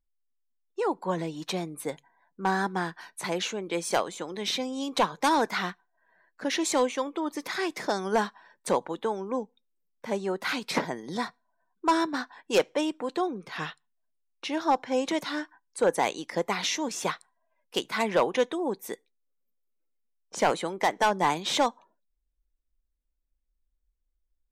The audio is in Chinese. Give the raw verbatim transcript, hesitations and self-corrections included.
又过了一阵子，妈妈才顺着小熊的声音找到它。可是小熊肚子太疼了，走不动路，它又太沉了，妈妈也背不动它，只好陪着它坐在一棵大树下，给它揉着肚子。小熊感到难受，